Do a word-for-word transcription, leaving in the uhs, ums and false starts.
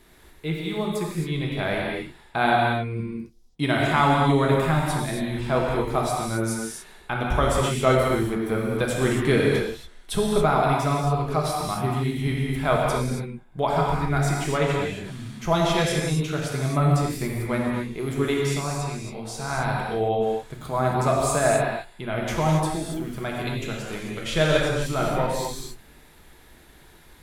If you want to communicate, um, you know, how you're an accountant and you help your customers and the process you go through with them, that's really good. Talk about an example of a customer who, you, who you've helped and what happened in that situation. Try and share some interesting, emotive things when it was really exciting or sad or the client was upset. You know, try and talk through to make it interesting, but share the lessons learned.